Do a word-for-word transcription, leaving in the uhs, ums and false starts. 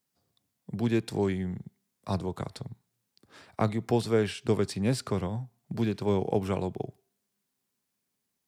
bude tvojim advokátom. Ak ju pozveš do veci neskoro, bude tvojou obžalobou.